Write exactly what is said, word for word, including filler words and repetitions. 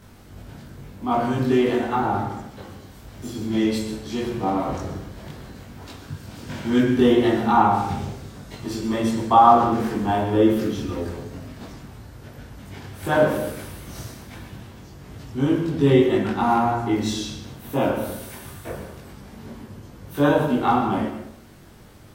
Maar hun D N A is het meest zichtbare. Hun D N A is het meest bepalende voor mijn levensloop. Verf. Hun D N A is verf. Verf die aan mij